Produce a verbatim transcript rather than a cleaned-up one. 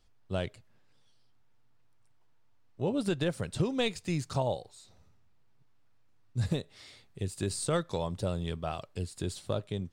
Like, what was the difference? Who makes these calls? It's this circle I'm telling you about. It's this fucking